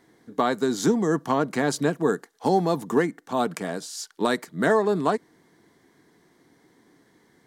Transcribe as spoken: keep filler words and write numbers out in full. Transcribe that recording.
by the Zoomer Podcast Network, home of great podcasts like Marilyn Light.